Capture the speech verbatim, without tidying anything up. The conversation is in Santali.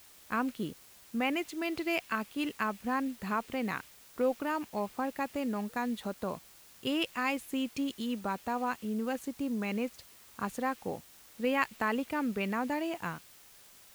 ᱟᱢ ᱠᱤ ᱢᱮᱱᱮᱡᱢᱮᱱᱴ ᱨᱮ ᱟᱹᱠᱤᱞ ᱟᱵᱷᱨᱟᱱ ᱫᱷᱟᱯ ᱨᱮᱱᱟᱜ ᱯᱨᱳᱜᱨᱟᱢ ᱚᱯᱷᱟᱨ ᱠᱟᱛᱮ ᱱᱚᱝᱠᱟᱱ ᱡᱷᱚᱛᱚ ᱮ ᱟᱭ ᱥᱤ ᱴᱤ ᱤ ᱵᱟᱛᱟᱣᱟᱜ ᱤᱭᱩᱱᱤᱣᱮᱨᱥᱤᱴᱤ ᱢᱮᱱᱮᱡᱰ ᱟᱥᱲᱟᱠᱩ ᱨᱮᱭᱟᱜ ᱛᱟᱞᱤᱠᱟᱢ ᱵᱮᱱᱟᱣ ᱫᱟᱲᱮᱭᱟᱜᱼᱟ ?